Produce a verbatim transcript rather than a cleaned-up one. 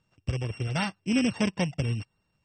proporcionará una mejor comprensión